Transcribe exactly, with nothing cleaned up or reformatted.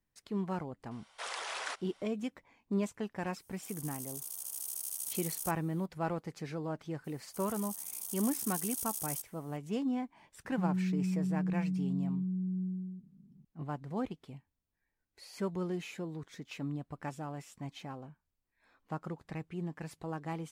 воротам. И Эдик несколько раз просигналил. Через пару минут ворота тяжело отъехали в сторону, и мы смогли попасть во владение, скрывавшееся за ограждением. Во дворике все было еще лучше, чем мне показалось сначала. Вокруг тропинок располагались